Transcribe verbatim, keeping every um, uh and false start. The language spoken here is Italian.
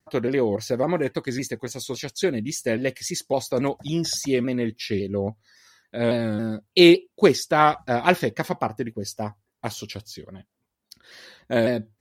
delle orse avevamo detto che esiste questa associazione di stelle che si spostano insieme nel cielo, eh, e questa eh, Alphecca fa parte di questa associazione. Eh,